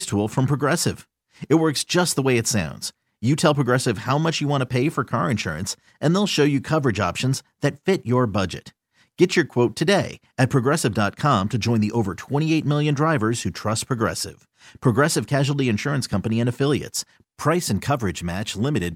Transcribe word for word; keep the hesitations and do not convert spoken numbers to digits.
tool from Progressive. It works just the way it sounds. You tell Progressive how much you want to pay for car insurance, and they'll show you coverage options that fit your budget. Get your quote today at Progressive dot com to join the over twenty-eight million drivers who trust Progressive. Progressive Casualty Insurance Company and Affiliates. Price and coverage match limited